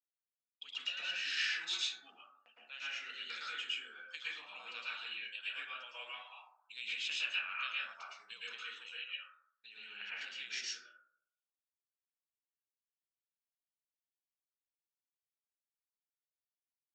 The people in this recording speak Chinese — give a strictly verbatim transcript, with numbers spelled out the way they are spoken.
我一般是十五起步嘛，但是也可以去配送好了之后，它可以免费配发包装好，你可以去线下拿，这样的话是没有配送费这样，那就是还是挺类似的。